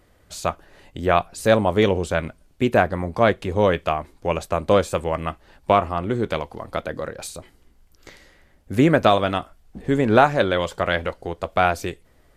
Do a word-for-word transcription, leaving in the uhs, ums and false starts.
ja Selma Vilhusen Pitääkö mun kaikki hoitaa puolestaan toissa vuonna parhaan lyhytelokuvan kategoriassa. Viime talvena hyvin lähelle Oscar-ehdokkuutta pääsi